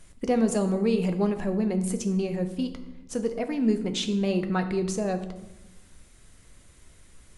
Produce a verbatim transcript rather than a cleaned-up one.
The Demoiselle Marie had one of her women sitting near her feet, so that every movement she made might be observed.